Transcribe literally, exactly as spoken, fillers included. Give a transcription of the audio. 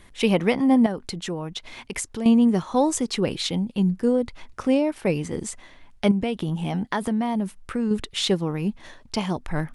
She had written a note to George explaining the whole situation in good, clear phrases and begging him, as a man of proved chivalry, to help her.